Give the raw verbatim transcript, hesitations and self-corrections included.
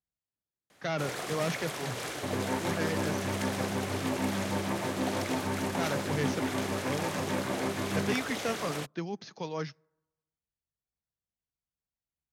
Cara, eu acho que é porco. É, é assim. Cara, correr isso é... É bem o que a gente tava falando, o terror psicológico.